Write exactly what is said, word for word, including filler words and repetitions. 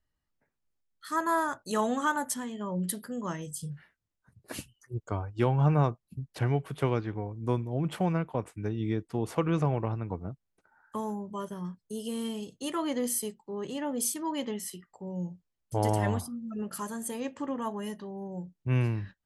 하나, 영 하나 차이가 엄청 큰 거 알지? 그러니까 영 하나 잘못 붙여가지고 넌 엄청 혼날 것 같은데 이게 또 서류상으로 하는 거면? 어, 맞아. 이게 일억이 될 수 있고, 일억이 십억이 될 수 있고, 진짜 잘못 와, 신고하면 가산세 일 퍼센트라고 해도 음.